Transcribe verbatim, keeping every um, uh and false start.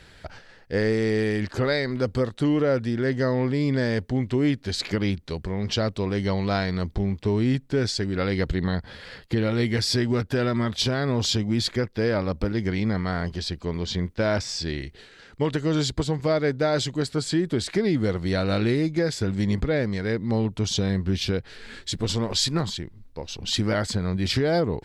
E il claim d'apertura di legaonline punto it, scritto, pronunciato legaonline punto it. Segui la Lega prima che la Lega segua te alla Marciano o seguisca te alla Pellegrina, ma anche secondo sintassi. Molte cose si possono fare da su questo sito. Iscrivervi alla Lega Salvini Premier è molto semplice. Si possono, sì, no, si possono, si versano dieci euro